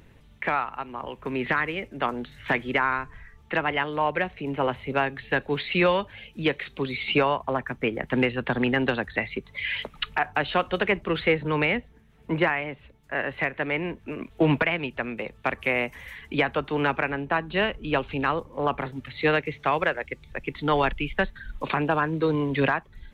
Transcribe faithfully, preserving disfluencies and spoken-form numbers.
que amb el comissari doncs, seguirà treballant l'obra fins a la seva execució i exposició a la capella. També es determinen dos accèssits. Això, tot aquest procés només ja és eh, certament un premi també, perquè hi ha tot un aprenentatge i al final la presentació d'aquesta obra, d'aquests, d'aquests nou artistes, ho fan davant d'un jurat